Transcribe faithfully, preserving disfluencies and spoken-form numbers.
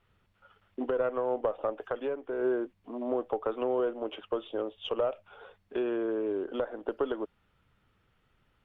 un verano bastante caliente, muy pocas nubes, mucha exposición solar. Eh, la gente pues le gusta